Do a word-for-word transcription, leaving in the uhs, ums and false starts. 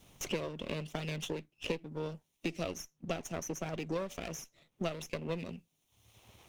skilled and financially capable, because that's how society glorifies lighter-skinned women.